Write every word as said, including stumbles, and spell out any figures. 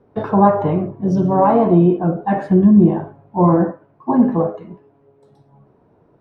Collecting is a variety of exonumia, or coin collecting.